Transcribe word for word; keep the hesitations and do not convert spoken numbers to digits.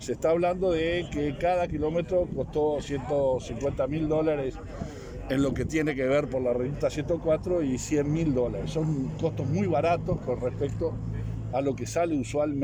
Se está hablando de que cada kilómetro costó ciento cincuenta mil dólares en lo que tiene que ver por la ruta ciento cuatro y cien mil dólares. Son costos muy baratos con respecto a lo que sale usualmente.